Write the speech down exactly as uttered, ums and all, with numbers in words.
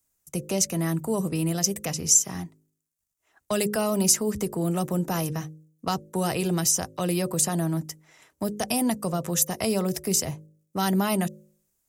keskenään kuohuviinilasit käsissään. Oli kaunis huhtikuun lopun päivä. Vappua ilmassa oli joku sanonut, mutta ennakkovapusta ei ollut kyse, vaan mainos